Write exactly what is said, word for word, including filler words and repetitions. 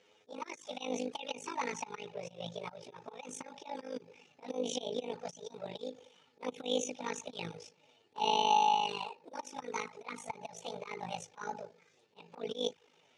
E nós tivemos intervenção da Nacional, inclusive, aqui na última convenção, que eu não, eu não digeri, eu não consegui engolir. Não foi isso que nós criamos. É, nosso mandato, graças a Deus, tem dado respaldo é, político